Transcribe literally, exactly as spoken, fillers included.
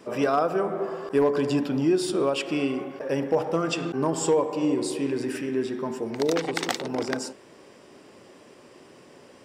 viável. Eu acredito nisso. Eu acho que é importante, não só aqui os filhos e filhas de Campo Formoso, os campoformosenses